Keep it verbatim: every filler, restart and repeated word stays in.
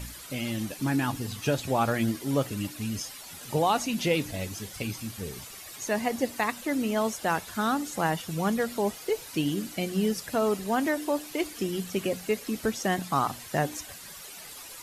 and my mouth is just watering looking at these glossy JPEGs of tasty food. So head to factormeals.com slash wonderful50 and use code wonderful fifty to get fifty percent off. That's